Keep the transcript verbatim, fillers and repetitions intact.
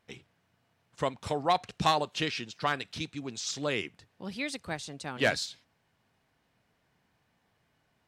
from corrupt politicians trying to keep you enslaved. Well, here's a question, Tony. Yes.